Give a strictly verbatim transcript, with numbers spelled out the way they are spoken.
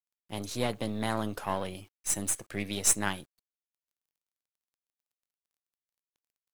and he had been melancholy since the previous night.